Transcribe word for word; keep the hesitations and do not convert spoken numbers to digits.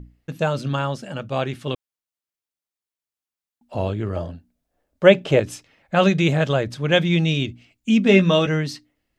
A thousand miles and a body full of all your own. Brake kits, L E D headlights, whatever you need. eBay Motors.